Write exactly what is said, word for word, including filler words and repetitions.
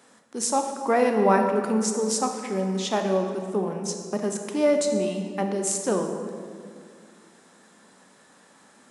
The soft grey and white looking still softer in the shadow of the thorns, but as clear to me and as still.